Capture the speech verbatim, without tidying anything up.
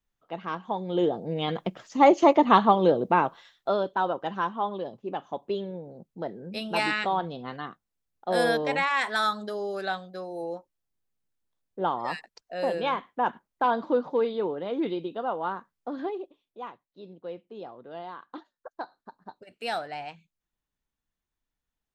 กระทะทองเหลืองงั้นใช่ใช่กระทะทองเหลืองหรือเปล่าเออเตาแบบกระทะทองเหลืองที่แบบเขาปิ้งเหมือนปิ้งย่างบาร์บีคอนอย่างนั้นอ่ะเออเออก็ได้ลองดูลองดูหรอเอแต่เนี่ยอแบบตอนคุยคุยอยู่เนี่ยอยู่ดีๆก็แบบว่าเอ้ยอยากกินก๋วยเตี๋ยวด้วยอ่ะ ก๋วยเตี๋ยวแหละ